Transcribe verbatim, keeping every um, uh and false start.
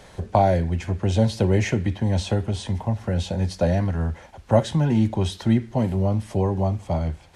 Pi, which represents the ratio between a circle's circumference and its diameter, approximately equals three point one four one five.